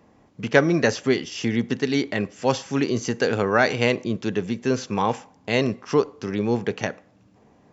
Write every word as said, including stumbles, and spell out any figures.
Becoming desperate, she repeatedly and forcefully inserted her right hand into the victim's mouth and throat to remove the cap.